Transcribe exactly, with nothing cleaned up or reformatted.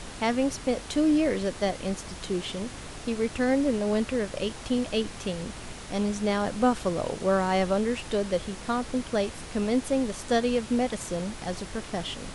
Having spent two years at that institution, he returned in the winter of eighteen eighteen, and is now at Buffalo, where I have understood that he contemplates commencing the study of medicine as a profession.